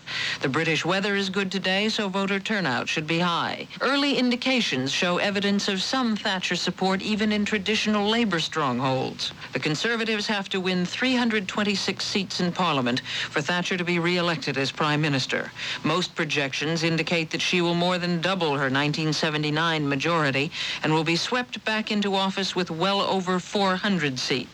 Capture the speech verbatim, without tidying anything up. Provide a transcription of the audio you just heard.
The British weather is good today, so voter turnout should be high. Early indications show evidence of some Thatcher support even in traditional Labour strongholds. The Conservatives have to win three hundred twenty-six seats in Parliament for Thatcher to be re-elected as Prime Minister. Most projections indicate that she will more than double her nineteen seventy-nine majority and will be swept back into office with well over four hundred seats.